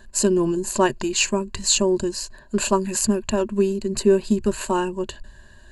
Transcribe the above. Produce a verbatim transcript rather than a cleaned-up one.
Sir Norman slightly shrugged his shoulders and flung his smoked-out weed into a heap of firewood.